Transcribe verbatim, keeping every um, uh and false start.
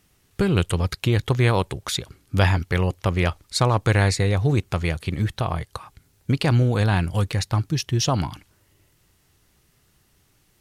Pöllöt ovat kiehtovia otuksia, vähän pelottavia, salaperäisiä ja huvittaviakin yhtä aikaa. Mikä muu eläin oikeastaan pystyy samaan?